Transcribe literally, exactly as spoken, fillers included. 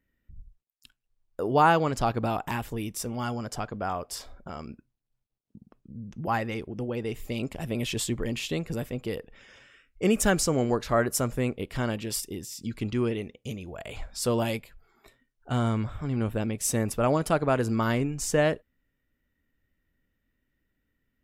why I want to talk about athletes and why I want to talk about um, why they, the way they think, I think it's just super interesting, because I think it, anytime someone works hard at something, it kind of just is, you can do it in any way. So like, um, I don't even know if that makes sense, but I want to talk about his mindset.